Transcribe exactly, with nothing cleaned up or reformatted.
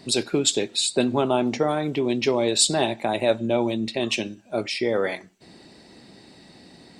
acoustics, then when I'm trying to enjoy a snack I have no intention of sharing.